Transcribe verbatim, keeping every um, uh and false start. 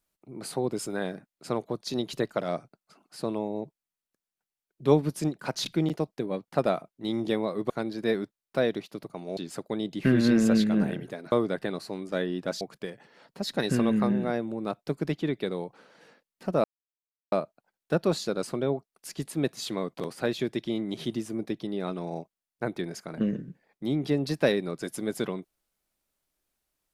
まそうですね。そのこっちに来てから、その動物に、家畜にとってはただ人間は奪う感じで訴える人とかも多いし、そこに理うん不尽さしかうんうんないみたいな、奪うだけの存在だし多くて、確かにうんその考うんえも納得できるけど、ただ、だとしたらそれを突き詰めてしまうと、最終的にニヒリズム的に、あの、なんていうんですかね、うんうん人間自体の絶滅論